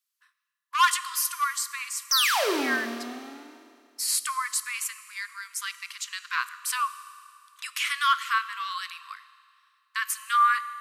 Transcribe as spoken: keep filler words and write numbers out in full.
Logical storage space for weird storage space in weird rooms like the kitchen and the bathroom. So, you cannot have it all anymore. That's not